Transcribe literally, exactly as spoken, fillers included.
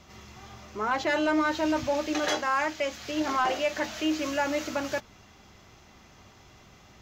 माशाल्लाह माशाल्लाह बहुत ही मज़ेदार टेस्टी हमारी ये खट्टी शिमला मिर्च बनकर